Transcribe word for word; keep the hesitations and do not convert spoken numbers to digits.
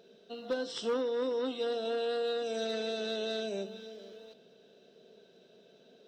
بسوی